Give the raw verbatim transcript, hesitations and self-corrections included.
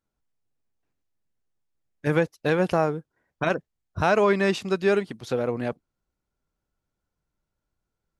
Evet, evet abi. Her her oynayışımda diyorum ki bu sefer bunu yap.